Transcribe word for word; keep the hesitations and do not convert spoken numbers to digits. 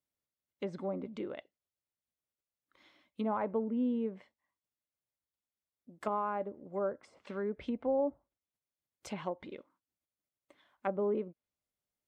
is going to do it. You know, I believe God works through people to help you. I believe